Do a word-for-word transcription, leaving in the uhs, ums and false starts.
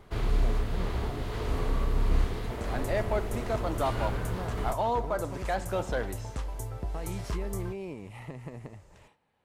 An airport pickup and drop-off are all part of the Cascal service. 아, 이 지연님이